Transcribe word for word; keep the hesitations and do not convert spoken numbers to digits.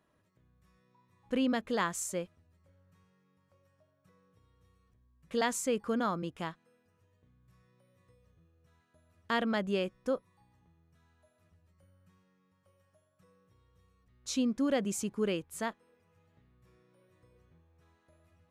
Prima classe. Classe economica. Armadietto. Cintura di sicurezza.